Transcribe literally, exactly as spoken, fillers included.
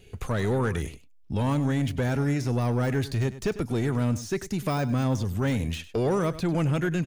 priority. Long-range batteries allow riders to hit typically around sixty-five miles of range or up to one hundred